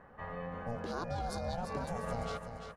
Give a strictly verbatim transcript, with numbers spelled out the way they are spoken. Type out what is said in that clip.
Well, Poppy was a little butterfish.